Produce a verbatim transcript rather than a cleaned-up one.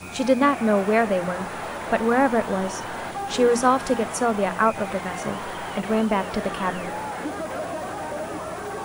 She did not know where they were, but wherever it was, she resolved to get Sylvia out of the vessel, and ran back to the cabin.